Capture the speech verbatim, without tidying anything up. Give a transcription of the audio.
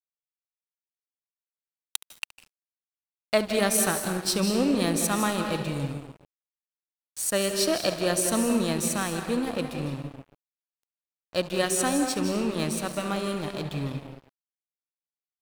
Aduasa nkyɛmu mmiɛnsa ma yɛ aduonu. Sɛ yɛkyɛ aduasa mu mmiɛnsa a yɛbɛnya aduonu. Aduasa nkyɛmu mmiɛnsa bɛma yɛnya aduonu.